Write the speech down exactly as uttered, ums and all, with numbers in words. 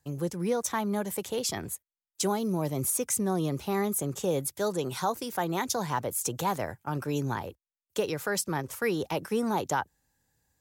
with real-time notifications. Join more than six million parents and kids building healthy financial habits together on Greenlight. Get your first month free at greenlight dot com.